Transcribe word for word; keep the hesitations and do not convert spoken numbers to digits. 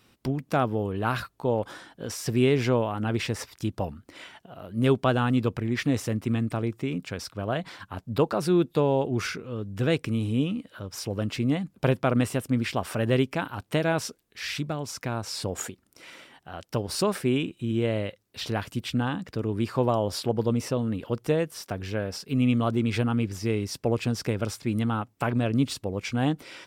pútavo, ľahko, sviežo a navyše s vtipom. Neupadá ani do prílišnej sentimentality, čo je skvelé. A dokazujú to už dve knihy v slovenčine. Pred pár mesiacmi vyšla Frederika a teraz Šibalská Sophie. Tou Sophie je šľachtičná, ktorú vychoval slobodomyselný otec, takže s inými mladými ženami v jej spoločenskej vrstvi nemá takmer nič spoločné.